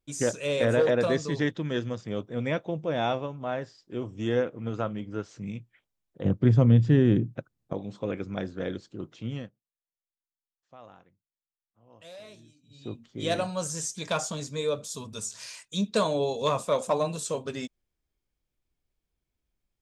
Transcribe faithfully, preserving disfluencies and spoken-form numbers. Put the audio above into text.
Que Isso, é, Era, era desse voltando. jeito mesmo, assim. Eu, eu nem acompanhava, mas eu via os meus amigos assim, é, principalmente alguns colegas mais velhos que eu tinha, falarem. Nossa, É, isso, não sei o e, e eram quê. umas explicações meio absurdas. Então, ô, ô, Rafael, falando sobre